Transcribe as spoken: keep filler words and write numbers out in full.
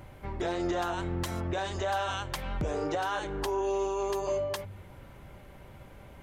Ganja, ganja, ganjaku.